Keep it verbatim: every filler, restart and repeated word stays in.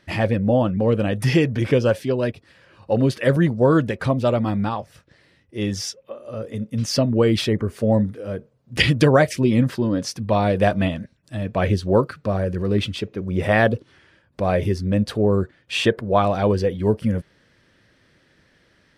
have him on more than I did, because I feel like almost every word that comes out of my mouth is uh, in, in some way, shape, or form uh, directly influenced by that man, uh, by his work, by the relationship that we had, by his mentorship while I was at York University.